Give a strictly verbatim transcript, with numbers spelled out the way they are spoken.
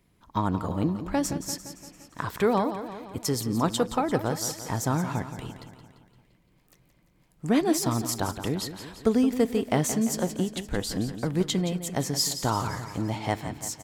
Ongoing presence. After all, it's as much a part of us as our heartbeat. Renaissance doctors believe that the essence of each person originates as a star in the heavens.